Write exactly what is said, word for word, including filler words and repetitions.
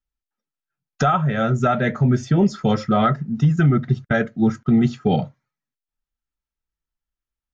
Daher sah der Kommissionsvorschlag diese Möglichkeit ursprünglich vor.